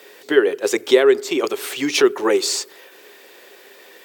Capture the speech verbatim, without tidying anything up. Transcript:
Spirit as a guarantee of the future grace